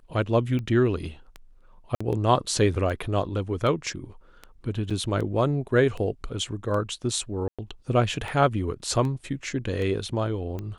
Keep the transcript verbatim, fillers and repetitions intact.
I love you dearly. I will not say that I cannot live without you, but it is my one great hope as regards this world that I should have you at some future day as my own,